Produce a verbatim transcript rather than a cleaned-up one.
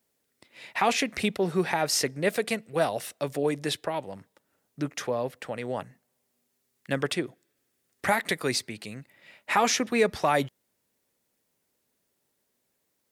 How should people who have significant wealth avoid this problem? Luke twelve twenty-one. Number two, practically speaking, how should we apply